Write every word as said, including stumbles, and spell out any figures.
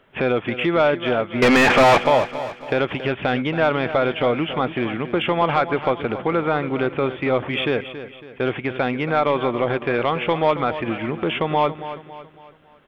ترافیکی و جوی محورها. ترافیک سنگین در محور چالوس مسیر جنوب به شمال حد فاصله پل زنگوله تا سیاه‌پیشه. ترافیک سنگین در آزادراه تهران شمال مسیر جنوب به شمال